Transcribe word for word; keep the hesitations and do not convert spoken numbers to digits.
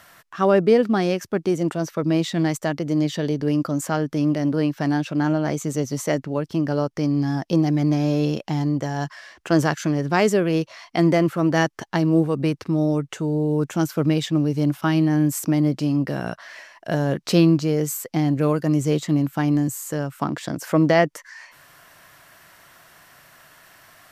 How I built my expertise in transformation, I started initially doing consulting and doing financial analysis, as you said, working a lot in uh, in M and A and uh, transaction advisory. And then from that, I move a bit more to transformation within finance, managing uh, uh, changes and reorganization in finance uh, functions. From that,